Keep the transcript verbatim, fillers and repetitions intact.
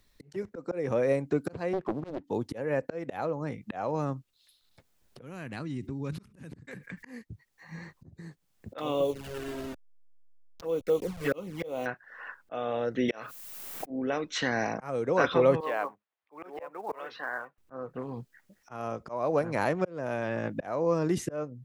Trước tôi có đi Hội An, tôi có thấy cũng có dịch vụ chở ra tới đảo luôn ấy, đảo ờ, chỗ đó là đảo gì tôi quên. Còn Ờ, thôi tôi cũng nhớ hình như là ờ, gì à? Cù Lao Chà. à, ừ đúng À rồi, Cù không Lao không không Chàm. không. Cù Lao Đúng rồi, Chàm đúng Cù Lao rồi. Chà. Ờ đúng rồi. Ờ, còn ở Quảng À, Ngãi mới là đảo ờ, Lý Sơn.